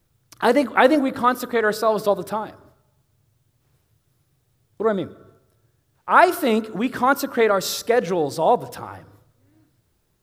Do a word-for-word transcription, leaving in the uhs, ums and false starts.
I think, I think we consecrate ourselves all the time. What do I mean? I think we consecrate our schedules all the time.